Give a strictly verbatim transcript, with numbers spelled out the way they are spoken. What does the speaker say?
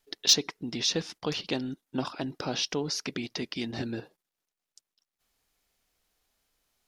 schickten die Schiffbrüchigen noch ein paar Stoßgebete gen Himmel.